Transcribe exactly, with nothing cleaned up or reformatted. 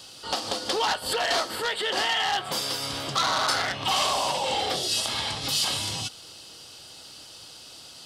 Let's see your freaking hands! R O